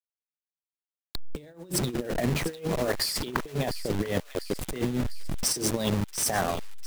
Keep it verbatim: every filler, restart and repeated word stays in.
Air was either entering or escaping as she ran with a thin, sizzling sound.